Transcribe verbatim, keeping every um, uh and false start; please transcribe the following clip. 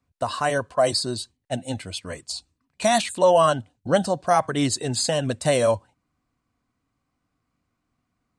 the higher prices and interest rates. Cash flow on rental properties in San Mateo